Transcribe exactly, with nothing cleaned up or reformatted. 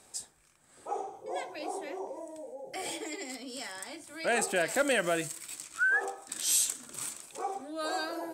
Is that Racetrack? Yeah, it's Racetrack. Racetrack, come here, buddy. Whoa.